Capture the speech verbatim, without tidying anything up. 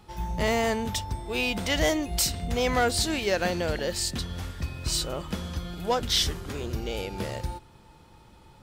And we didn't name our zoo yet, I noticed. So, what should we name it?